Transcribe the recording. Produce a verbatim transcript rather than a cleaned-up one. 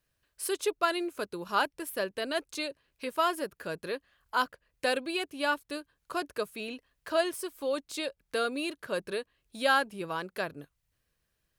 سُہ چھُ پنٕنۍ فتوحات تہٕ سلطنت چہِ حفاظت خٲطرٕ اکھ تربیت یافتہٕ خۅد کفیل خالصہ فوج چہِ تعمیٖر خٲطرٕ یاد یِوان کرنہٕ۔